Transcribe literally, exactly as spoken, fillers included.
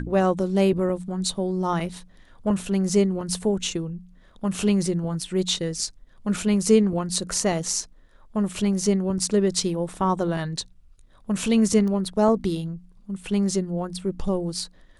well, the labor of one's whole life. One flings in one's fortune, one flings in one's riches, one flings in one's success, one flings in one's liberty or fatherland, one flings in one's well-being, one flings in one's repose,